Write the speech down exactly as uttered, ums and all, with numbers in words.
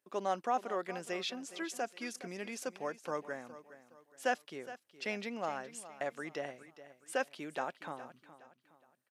local nonprofit organizations through C E F Q's Community Support Program. C E F Q, changing lives every day. C E F Q dot com.